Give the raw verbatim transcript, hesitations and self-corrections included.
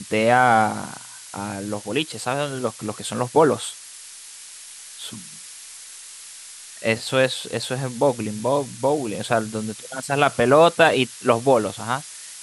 entré a, a los boliches, ¿sabes? Los, los que son los bolos. Su- Eso es, eso es bowling, bow- bowling, o sea, donde tú lanzas la pelota y los bolos, ajá.